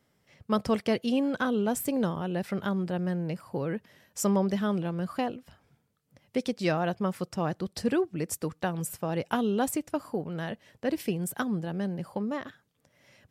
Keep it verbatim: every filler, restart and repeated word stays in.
Man tolkar in alla signaler från andra människor som om det handlar om en själv. Vilket gör att man får ta ett otroligt stort ansvar i alla situationer där det finns andra människor med.